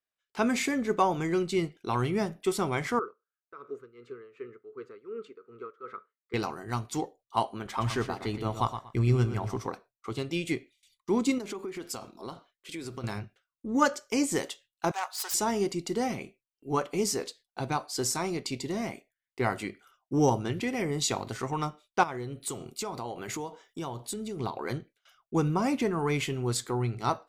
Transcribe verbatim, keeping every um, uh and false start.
他们甚至把我们扔进老人院就算完事儿了。大部分年轻人甚至不会在拥挤的公交车上给老人让座。好，我们尝试把这一段话用英文描述出来。首先第一句，如今的社会是怎么了？这句子不难。What is it about society today? What is it about society today? 第二句，我们这代人小的时候呢，大人总教导我们说要尊敬老人。When my generation was growing up,